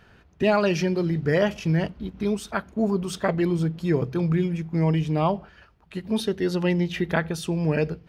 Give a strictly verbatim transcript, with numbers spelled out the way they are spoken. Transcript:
Tem a legenda Liberty, né? E tem os, a curva dos cabelos aqui, ó. Tem um brilho de cunhão original, porque com certeza vai identificar que a sua moeda